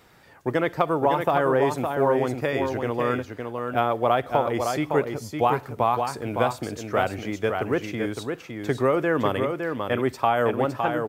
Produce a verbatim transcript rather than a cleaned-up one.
We're going to cover Roth I R As and four oh one Ks. You're going to learn, you're going to learn uh, what I call uh, a secret, call a secret black box, black investment, box investment strategy, strategy that the rich use, that the rich use to grow their money, grow their money and retire one hundred